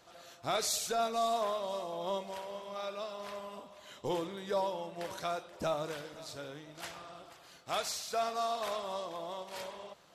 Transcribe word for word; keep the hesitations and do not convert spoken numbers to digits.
السلام علی اولیا مخدر زینب السلام